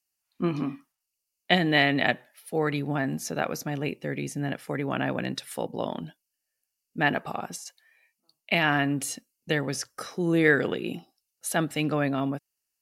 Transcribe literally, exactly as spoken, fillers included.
Mm-hmm. And then at forty-one, so that was my late thirties. And then at forty-one, I went into full-blown menopause. And there was clearly something going on with